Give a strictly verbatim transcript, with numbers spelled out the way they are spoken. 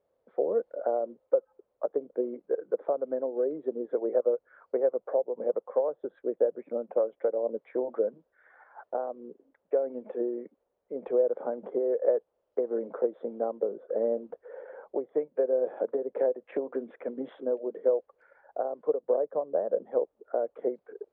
for it. Um, but I think the, the, the fundamental reason is that we have a we have a problem, we have a crisis with Aboriginal and Torres Strait Islander children um, going into into out-of-home care at ever-increasing numbers. And we think that a, a dedicated children's commissioner would help um, put a brake on that and help uh, keep